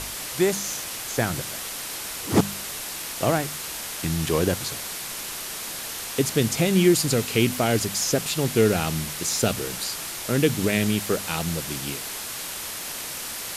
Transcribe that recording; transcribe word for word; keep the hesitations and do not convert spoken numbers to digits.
this sound effect. All right, enjoy the episode. It's been ten years since Arcade Fire's exceptional third album, The Suburbs, earned a Grammy for Album of the Year.